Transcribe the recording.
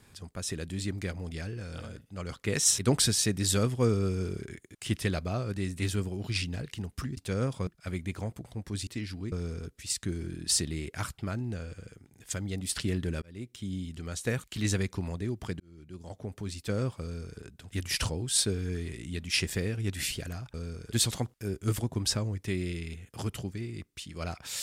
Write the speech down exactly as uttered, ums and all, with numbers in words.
Ils ont passé la Deuxième Guerre mondiale euh, ah ouais. dans leur caisse. Et donc, c'est des œuvres euh, qui étaient là-bas, des, des œuvres originales qui n'ont plus d'éditeur, euh, avec des grands compositeurs joués, euh, puisque c'est les Hartmann, euh, famille industrielle de la vallée, qui, de Münster, qui les avaient commandés auprès de, de grands compositeurs. Euh, donc, il y a du Strauss, euh, il y a du Schäfer, il y a du Fiala. Euh, deux cent trente euh, œuvres comme ça ont été retrouvées. Et puis voilà.